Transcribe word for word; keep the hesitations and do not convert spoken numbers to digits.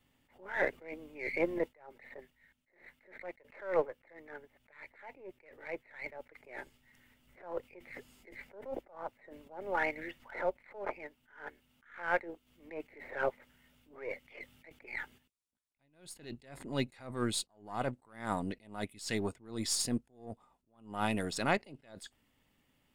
flirt when you're in the dumps and just, just like a turtle that turned on its back. How do you get right side up again? So it's, it's little thoughts and one-liners, helpful hint on how to make yourself rich again. I noticed that it definitely covers a lot of ground, and like you say, with really simple one-liners, and I think that's